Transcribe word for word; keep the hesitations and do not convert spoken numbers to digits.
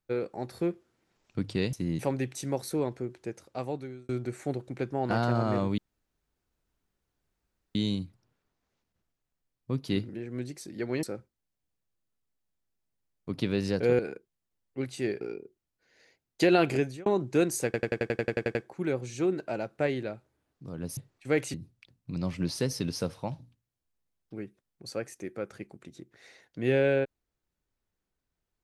euh, entre eux. Ok. Ils C'est... forment des petits morceaux un peu, peut-être, avant de, de- de fondre complètement en un Ah caramel. oui. Oui. Ok. Mais je me dis qu'il y a moyen que ça. Ok, vas-y à toi. Euh, ok. euh, Quel ingrédient donne sa couleur jaune à la paella? Bon, là, c'est... Tu vois, avec si- Maintenant, je le sais, c'est le safran. Oui, bon, c'est vrai que c'était pas très compliqué. Mais euh,